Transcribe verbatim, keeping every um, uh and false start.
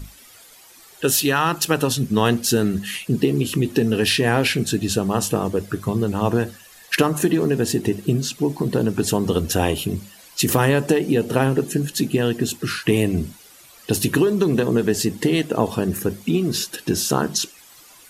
Das Jahr zweitausendneunzehn, in dem ich mit den Recherchen zu dieser Masterarbeit begonnen habe, stand für die Universität Innsbruck unter einem besonderen Zeichen. Sie feierte ihr dreihundertfünfzigjähriges Bestehen. Dass die Gründung der Universität auch ein Verdienst des Salzburger